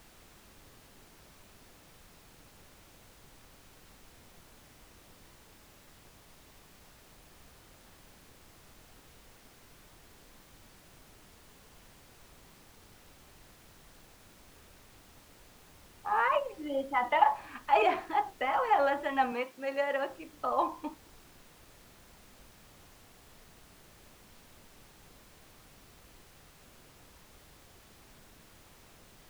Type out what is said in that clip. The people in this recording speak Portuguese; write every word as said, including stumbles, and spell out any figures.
Ai, gente, até, aí, até o relacionamento melhorou, que bom.